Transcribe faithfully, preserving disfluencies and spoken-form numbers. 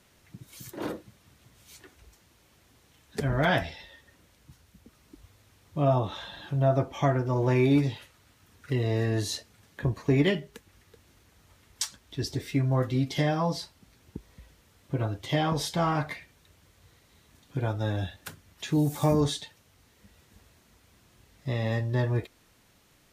All right. Well, another part of the lathe is completed. Just a few more details. Put on the tailstock, put on the tool post, and then we